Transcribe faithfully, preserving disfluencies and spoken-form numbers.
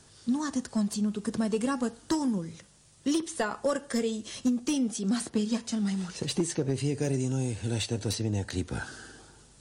Nu atât conținutul, cât mai degrabă tonul. Lipsa oricărei intenții m-a speriat cel mai mult. Să știți că pe fiecare din noi îl aștept o asemenea clipă.